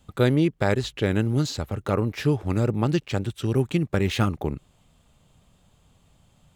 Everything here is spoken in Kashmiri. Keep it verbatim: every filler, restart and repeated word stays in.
مقٲمی پیرس ٹرینن منٛز سفر کرن چھ ہنر مند چندٕ ژوٗرو كِنۍ پریشان کن۔